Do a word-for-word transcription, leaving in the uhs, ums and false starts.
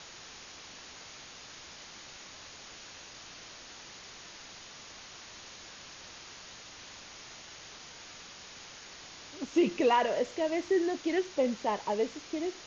Sí, claro, es que a veces no quieres pensar, a veces quieres